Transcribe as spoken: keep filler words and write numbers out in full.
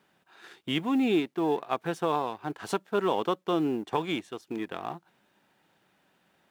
이분이 또 앞에서 한 다섯 표를 얻었던 적이 있었습니다.